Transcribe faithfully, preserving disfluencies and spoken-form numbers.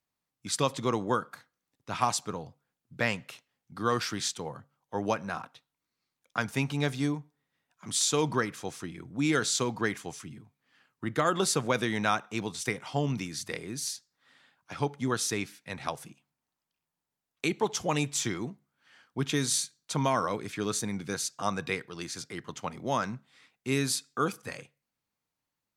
You still have to go to work, the hospital, bank, grocery store, or whatnot. I'm thinking of you. I'm so grateful for you. We are so grateful for you. Regardless of whether you're not able to stay at home these days, I hope you are safe and healthy. April twenty-second, which is tomorrow, if you're listening to this on the day it releases, April twenty-first, is Earth Day.